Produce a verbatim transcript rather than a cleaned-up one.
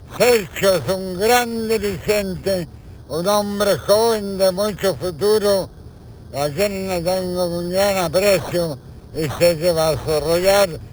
Sergio es un gran dirigente, un hombre joven de mucho futuro, a quien le tengo un gran aprecio y sé que va a desarrollar